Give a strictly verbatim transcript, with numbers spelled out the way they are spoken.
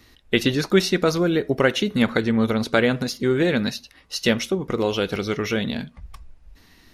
Эти дискуссии позволили упрочить необходимую транспарентность и уверенность, с тем чтобы продолжать разоружение.